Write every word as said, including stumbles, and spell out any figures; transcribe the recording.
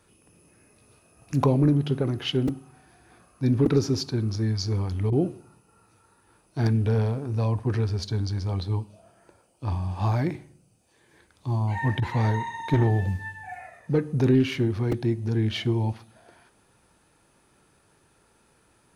common emitter connection, the input resistance is uh, low and uh, the output resistance is also uh, high, uh, forty-five kilo ohm. But the ratio, if I take the ratio of